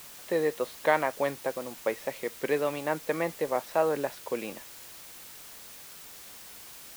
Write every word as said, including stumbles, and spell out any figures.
El norte de Toscana cuenta con un paisaje predominantemente basado en las colinas.